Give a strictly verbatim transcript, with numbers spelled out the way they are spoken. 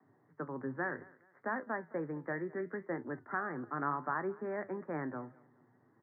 Festival dessert. Start by saving thirty-three percent with Prime on all body care and candles.